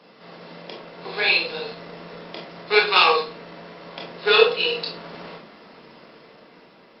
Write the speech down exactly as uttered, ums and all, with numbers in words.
rainbow, football, rotate.